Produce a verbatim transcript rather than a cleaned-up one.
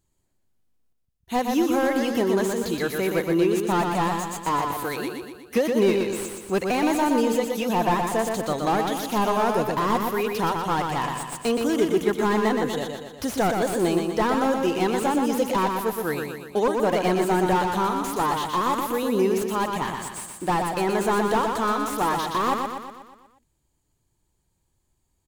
Have you heard you can listen to your favorite news podcasts ad-free? Good news! With Amazon Music, you have access to the largest catalog of ad-free top podcasts, included with your Prime membership. To start listening, download the Amazon Music app for free, or go to amazon.com slash ad-free news podcasts. That's amazon.com slash ad